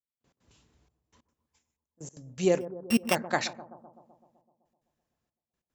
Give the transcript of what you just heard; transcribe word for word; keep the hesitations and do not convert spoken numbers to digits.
сбер ты какашка